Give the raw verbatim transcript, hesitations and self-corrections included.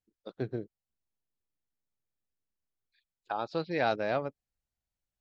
सांसों से याद आया,